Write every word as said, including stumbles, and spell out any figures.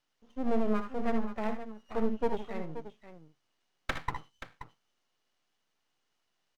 C'est un élément fondamental pour l'unité des familles.